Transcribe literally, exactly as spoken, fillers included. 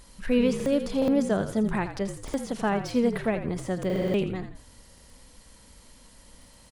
Previously obtained results in practice testify to the correctness of the statement.